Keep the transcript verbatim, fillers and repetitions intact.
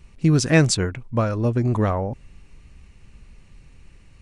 He was answered by a loving growl.